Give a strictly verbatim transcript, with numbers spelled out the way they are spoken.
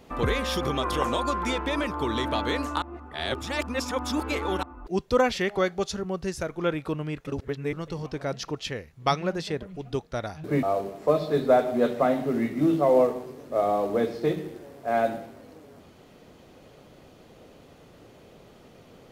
পরে শুধুমাত্র নগদ দিয়ে পেমেন্ট করলেই পাবেন উত্তরাশে কয়েক বছরের মধ্যে সার্কুলার ইকোনমির রূপে পরিণত হতে কাজ করছে বাংলাদেশের উদ্যোক্তারা। First is that we are trying to reduce our uh, wastage and